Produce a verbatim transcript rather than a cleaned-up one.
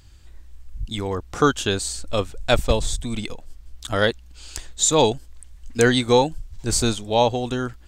your purchase of F L Studio. Alright, so there you go. This is wall holder